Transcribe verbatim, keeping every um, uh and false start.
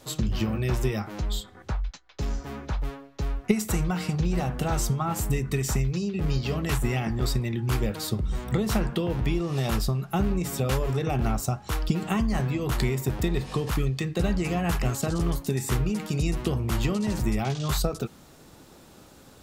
millones de años. Esta imagen mira atrás más de trece mil millones de años en el universo, resaltó Bill Nelson, administrador de la NASA, quien añadió que este telescopio intentará llegar a alcanzar unos trece mil quinientos millones de años atrás.